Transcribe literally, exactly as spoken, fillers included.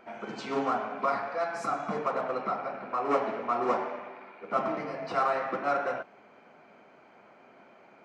berciuman, bahkan sampai pada meletakkan kemaluan di kemaluan, tetapi dengan cara yang benar dan